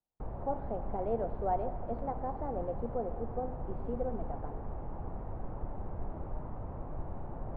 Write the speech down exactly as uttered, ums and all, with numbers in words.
Jorge Calero Suárez es la casa del equipo de fútbol Isidro Metapán.